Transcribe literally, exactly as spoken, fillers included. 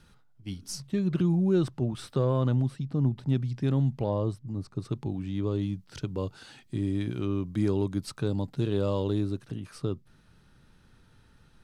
víc. Těch druhů je spousta, nemusí to nutně být jenom plast. Dneska se používají třeba i biologické materiály, ze kterých se